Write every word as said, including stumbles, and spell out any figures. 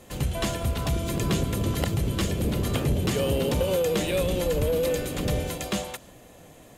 Yo ho, yo ho.